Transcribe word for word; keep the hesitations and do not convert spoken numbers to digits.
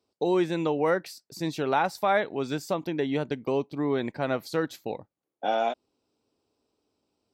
always in the works since your last fight? Was this something that you had to go through and kind of search for? Uh,